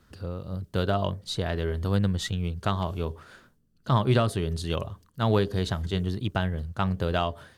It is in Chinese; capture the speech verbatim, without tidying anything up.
呃得到血癌的人都会那么幸运，刚好有刚好遇到水源之友啦。那我也可以想见，就是一般人刚得到